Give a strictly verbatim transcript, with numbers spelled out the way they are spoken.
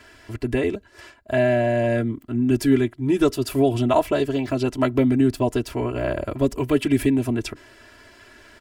over te delen. Uh, natuurlijk niet dat we het vervolgens in de aflevering gaan zetten, maar ik ben benieuwd wat dit voor uh, wat, wat jullie vinden van dit soort.